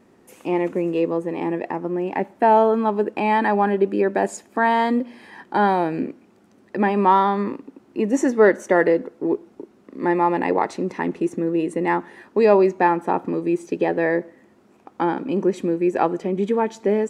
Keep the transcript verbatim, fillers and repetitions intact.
Anne of Green Gables and Anne of Avonlea. I fell in love with Anne. I wanted to be her best friend. Um, my mom, this is where it started, my mom and I watching timepiece movies, and now we always bounce off movies together, um, English movies all the time. Did you watch this?